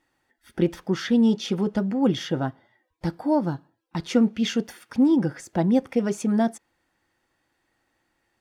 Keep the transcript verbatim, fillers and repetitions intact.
в предвкушении чего-то большего, такого, о чем пишут в книгах с пометкой восемнадцать.